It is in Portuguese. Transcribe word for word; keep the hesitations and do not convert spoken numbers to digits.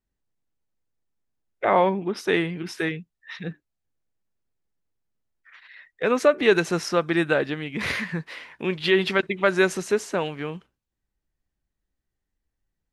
Legal, gostei, gostei. Eu não sabia dessa sua habilidade, amiga. Um dia a gente vai ter que fazer essa sessão, viu?